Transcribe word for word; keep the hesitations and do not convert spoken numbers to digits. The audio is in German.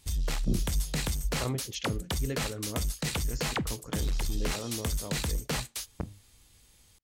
Damit entstand ein illegaler Markt, die größte Konkurrenz zum legalen Markt aufstellte.